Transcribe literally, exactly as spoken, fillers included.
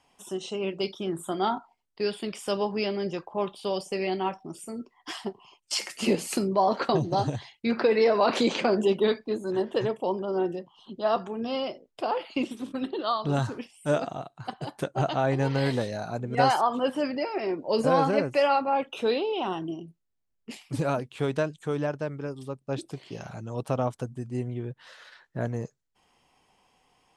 şehirdeki insana diyorsun ki sabah uyanınca kortizol seviyen artmasın. Çık diyorsun balkondan. Yukarıya bak ilk önce gökyüzüne telefondan önce. Ya bu ne perhiz, bu ne lanet hırsı. Aynen öyle ya. Hani Ya biraz anlatabiliyor muyum? O evet zaman hep evet. beraber köye yani. Ya köyden köylerden biraz uzaklaştık ya. Hani o tarafta dediğim gibi yani